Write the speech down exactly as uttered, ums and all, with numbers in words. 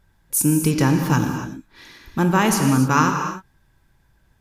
die dann fallen. Man weiß, wo man war,